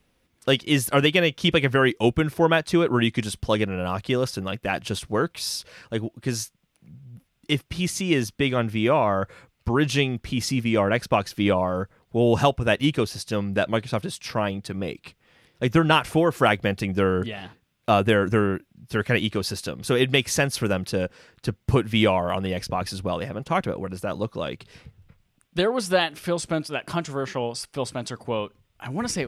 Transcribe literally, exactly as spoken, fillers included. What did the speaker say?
like, is are they going to keep like a very open format to it where you could just plug in an Oculus and like that just works? Like, because if P C is big on V R, bridging P C V R and Xbox V R will help with that ecosystem that Microsoft is trying to make. Like, they're not for fragmenting their yeah. uh, their their their kind of ecosystem. So it makes sense for them to to put V R on the Xbox as well. They haven't talked about what does that look like. There was that Phil Spencer, that controversial Phil Spencer quote. I want to say